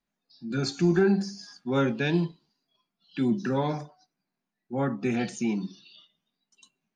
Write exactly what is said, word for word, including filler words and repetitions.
The students were then to draw what they had seen.